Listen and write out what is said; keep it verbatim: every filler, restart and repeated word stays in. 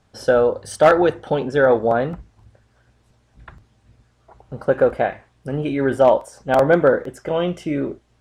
So start with zero point zero one and click OK. Then you get your results. Now remember, it's going to